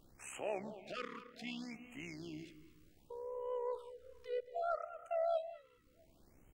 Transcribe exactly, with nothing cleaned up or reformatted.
Son partiti. Oh, di porco.